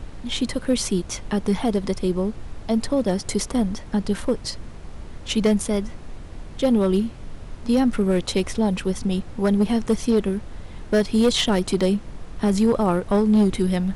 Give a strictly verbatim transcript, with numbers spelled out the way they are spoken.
She took her seat at the head of the table and told us to stand at the foot. She then said, "Generally, the Emperor takes lunch with me when we have the theatre, but he is shy today, as you are all new to him."